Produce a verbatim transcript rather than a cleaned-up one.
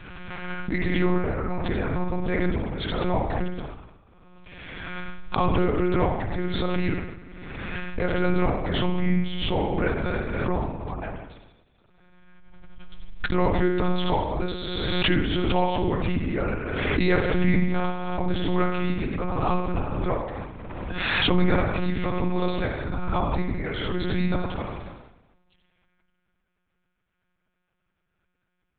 Vi gjorde någonting de ekonomiska sakerna. Andra draken till Salir. Eller draken som vi såg berättade romarna. Drakhyttan skapades tusentals år tidigare i efterdyningar av det stora kriget bland alla drakar. Som en garanti för att de båda släkterna alltid mer skulle strida mot varandra.